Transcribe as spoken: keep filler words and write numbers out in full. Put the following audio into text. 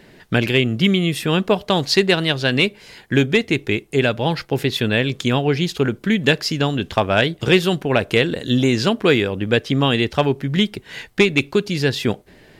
Malgré une diminution importante ces dernières années, le B T P est la branche professionnelle qui enregistre le plus d'accidents de travail, raison pour laquelle les employeurs du bâtiment et des travaux publics paient des cotisations